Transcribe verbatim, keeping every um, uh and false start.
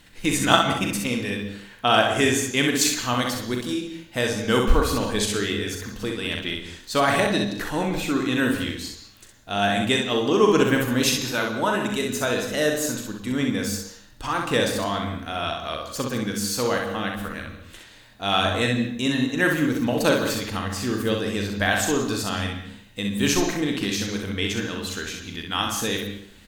He's not maintained it. Uh, his Image Comics wiki has no personal history, is completely empty. So I had to comb through interviews uh, and get a little bit of information because I wanted to get inside his head since we're doing this podcast on uh, uh, something that's so iconic for him. Uh, and in an interview with Multiversity Comics, he revealed that he has a Bachelor of Design in Visual Communication with a major in illustration. He did not say